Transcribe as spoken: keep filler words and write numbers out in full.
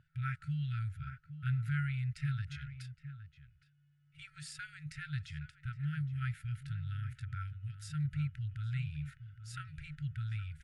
black all over, and very intelligent. He was so intelligent that my wife often laughed about what some people believe. Some people believe